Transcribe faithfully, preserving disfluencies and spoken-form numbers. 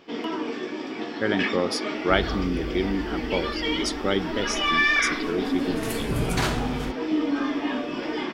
Helen Cross, writing in the Birmingham Post, described Bestie as a "terrific individual".